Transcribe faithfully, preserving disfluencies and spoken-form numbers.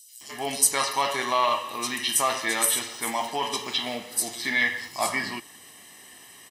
Vom putea scoate la licitație acest semafor după ce vom obține avizul